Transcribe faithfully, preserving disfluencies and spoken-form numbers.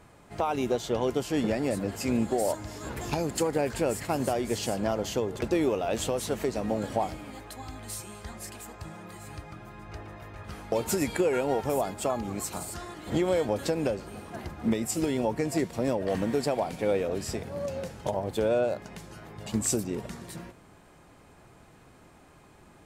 巴黎的时候都是远远的经过，还有坐在这看到一个Chanel的秀，对于我来说是非常梦幻。我自己个人我会玩捉迷藏，因为我真的每一次露营，我跟自己朋友我们都在玩这个游戏，哦，我觉得挺刺激的。